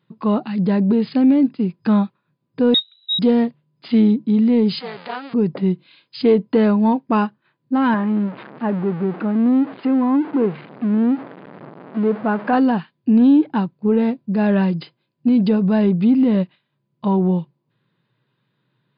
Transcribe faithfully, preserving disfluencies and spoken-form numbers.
ọkọ̀ àjàgbé sìmẹ́ǹtì kan tó jẹ́ ti ilé-iṣẹ́ Dangote ṣe tẹ̀ wọ́n pa láàrin agbègbè kan tí wọ́n ń pè ní Lepakala ní Àkúrẹ́ Gáràjì níjọba ìbílẹ̀ Ọ̀wọ̀.